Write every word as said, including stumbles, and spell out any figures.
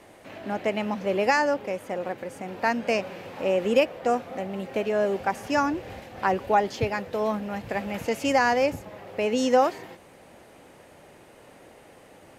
No tenemos delegado, que es el representante eh, directo del Ministerio de Educación, al cual llegan todas nuestras necesidades, pedidos.